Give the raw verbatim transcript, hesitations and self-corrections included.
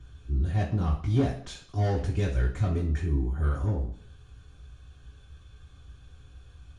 had not yet altogether come into her own.